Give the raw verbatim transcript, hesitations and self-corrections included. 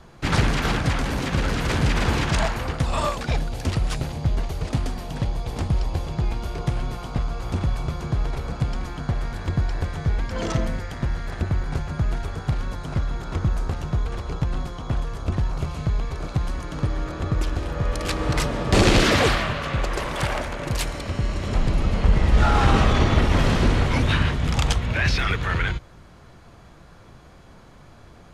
That sounded permanent.